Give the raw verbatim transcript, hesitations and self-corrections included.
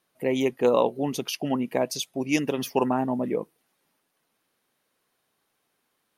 Creia que alguns excomunicats es podien transformar en home llop.